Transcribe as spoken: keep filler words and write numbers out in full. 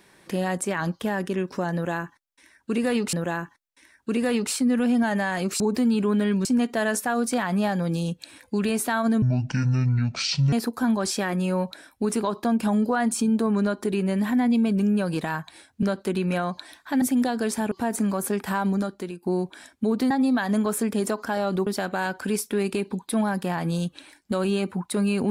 대하지 않게 하기를 구하노라. 우리가 육신노라. 우리가 육신으로 행하나 육신 모든 이론을 육신에 따라 싸우지 아니하노니 우리의 싸우는 무기는 육신에 속한 것이 아니요 오직 어떤 견고한 진도 무너뜨리는 하나님의 능력이라. 무너뜨리며 하는 생각을 사로파진 것을 다 무너뜨리고 모든 하나님 아는 것을 대적하여 노를 잡아 그리스도에게 복종하게 하니 너희의 복종이